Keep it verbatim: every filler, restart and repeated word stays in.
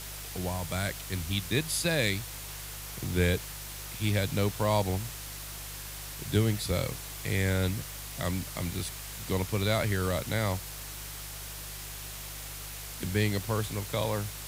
a while back, and he did say that he had no problem doing so. And I'm I'm just going to put it out here right now. Being a person of color,